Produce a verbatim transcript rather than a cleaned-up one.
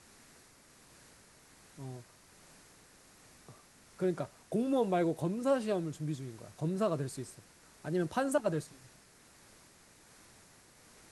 어, 그러니까 공무원 말고 검사 시험을 준비 중인 거야. 검사가 될 수 있어. 아니면 판사가 될 수 있어.